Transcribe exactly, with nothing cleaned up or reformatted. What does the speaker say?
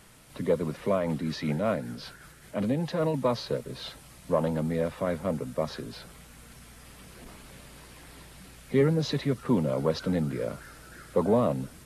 together with flying D C nines, and an internal bus service running a mere five hundred buses. Here in the city of Pune, Western India, Bhagwan